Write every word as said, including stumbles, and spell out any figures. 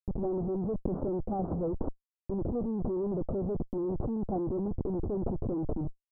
one hundred percent pass rate, including during the COVID nineteen pandemic in twenty twenty.